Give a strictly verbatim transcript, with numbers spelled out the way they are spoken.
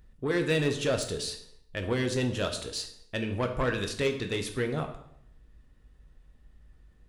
Where then is justice, and where's injustice, and in what part of the state did they spring up?